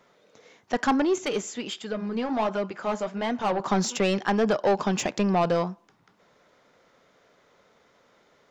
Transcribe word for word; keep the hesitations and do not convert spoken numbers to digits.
The company said it switched to the new model because of manpower constraints under the old contracting model.